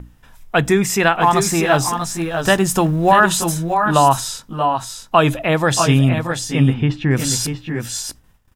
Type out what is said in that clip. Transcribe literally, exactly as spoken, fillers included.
I do see that. I honestly, do see as, honestly, as that is the worst, is the worst loss, loss I've ever seen, I've ever seen in the history of in the history of